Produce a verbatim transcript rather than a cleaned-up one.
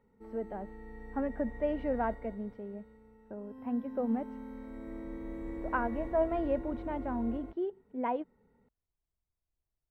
with us. हमें खुद से ही शुरुआत करनी चाहिए. So thank you so much. तो आगे सर मैं ये पूछना चाहूँगी कि लाइफ